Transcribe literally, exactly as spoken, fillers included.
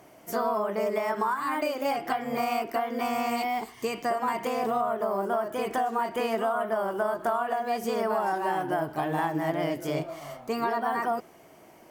जोडले माडिले कಣ್ಣे कಣ್ಣे तिथ मते रोडोलो तिथ मते रोडोलो तोळवेಸಿ ಹೋಗದ ಕಳ್ಳನರಚೆ ತಿಂಗಳ